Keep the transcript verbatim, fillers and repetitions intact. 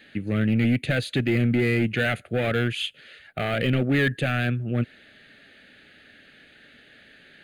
You've learned, you know, you tested the N B A draft waters uh, in a weird time when